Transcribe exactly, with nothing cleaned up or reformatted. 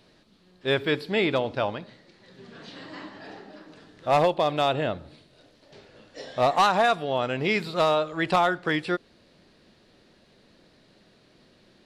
If it's me, don't tell me. I hope I'm not him. Uh, I have one, and he's a retired preacher.